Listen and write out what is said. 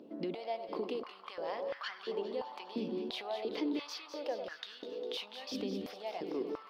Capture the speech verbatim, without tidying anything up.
노련한 고객 응대와 관리 능력 등의 주얼리 판매 실무 경력이 중요시되는 분야라고